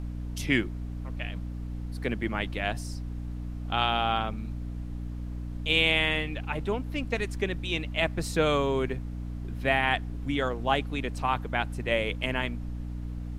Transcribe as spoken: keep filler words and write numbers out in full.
two. Okay. It's going to be my guess. Um, and I don't think that it's going to be an episode that we are likely to talk about today. And I'm